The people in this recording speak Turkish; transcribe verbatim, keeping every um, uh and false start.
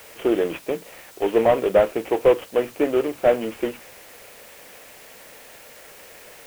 söylemiştin. O zaman ben seni çok fazla tutmak istemiyorum. Sen yüksek